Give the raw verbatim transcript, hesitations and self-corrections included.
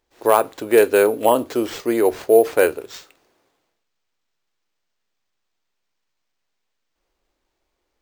grab together one, two, three or four feathers.